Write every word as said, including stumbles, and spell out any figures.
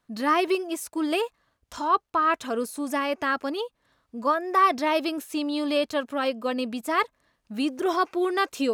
Driving स्कुलले थप पाठहरू सुझाए तापनि गन्दा ड्राइभिङ सिम्युलेटर प्रयोग गर्ने विचार विद्रोहपूर्ण थियो।